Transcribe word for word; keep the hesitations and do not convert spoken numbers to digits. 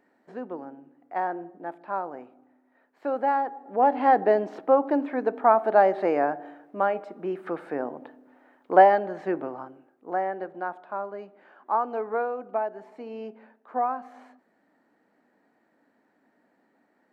Zebulun and Naphtali, so that what had been spoken through the prophet Isaiah might be fulfilled. Land of Zebulun, land of Naphtali, on the road by the sea, cross